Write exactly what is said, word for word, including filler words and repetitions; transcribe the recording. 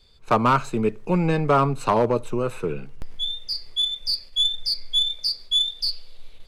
vermag sie mit unnennbarem Zauber zu erfüllen.